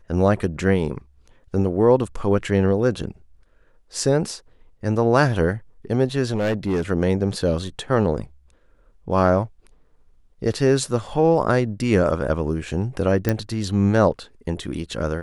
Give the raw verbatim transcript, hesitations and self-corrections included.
and like a dream than the world of poetry and religion, since, in the latter, images and ideas remain themselves eternally, while it is the whole idea of evolution that identities melt into each other